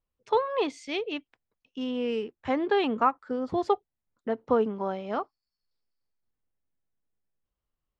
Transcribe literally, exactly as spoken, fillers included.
톰리 씨? 이 이 밴드인가? 그 소속 래퍼인 거예요?